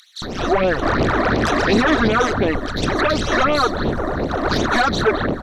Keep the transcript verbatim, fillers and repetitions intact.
And here's another thing. Those jobs have the